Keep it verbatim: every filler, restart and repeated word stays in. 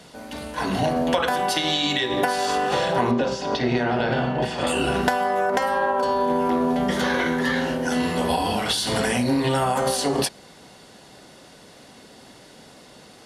Han hoppade för tidigt, han deserterade och föll. Ändå var det som en ängla som